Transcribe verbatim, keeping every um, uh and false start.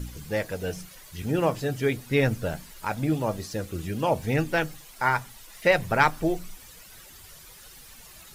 As décadas de mil novecentos e oitenta a mil novecentos e noventa, a FEBRAPO